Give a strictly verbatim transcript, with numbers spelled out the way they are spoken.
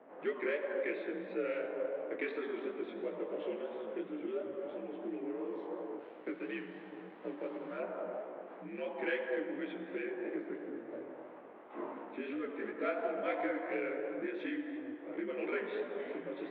Jo crec que sense aquestes dues-centes cinquanta persones que ens ajuden, que són els col·laboradors que tenim al patronat, no crec que poguéssim fer aquesta activitat. Si és una activitat maca que un dia sí arriben els Reis, si no